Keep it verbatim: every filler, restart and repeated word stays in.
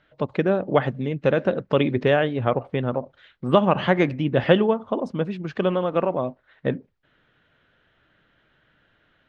خطط كده واحد اتنين تلاتة، الطريق بتاعي هروح فين، هروح ظهر حاجة جديدة حلوة، خلاص ما فيش مشكلة ان انا اجربها.